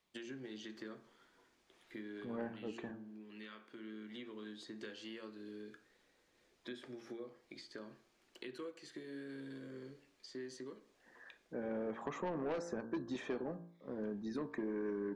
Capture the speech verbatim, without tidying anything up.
des jeux, mais G T A. Que ouais, les okay. jeux où on est un peu libre d'agir, de, de se mouvoir, et cetera. Et toi, qu'est-ce que c'est, c'est quoi ? Euh, franchement, moi, c'est un peu différent. Euh, disons que